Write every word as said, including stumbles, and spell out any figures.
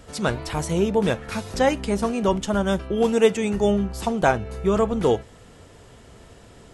하지만 자세히 보면 각자의 개성이 넘쳐나는 오늘의 주인공 성단, 여러분도